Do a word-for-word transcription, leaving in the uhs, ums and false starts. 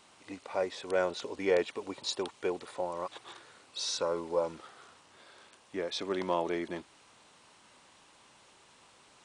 pace around sort of the edge, but we can still build the fire up. So um, yeah, it's a really mild evening.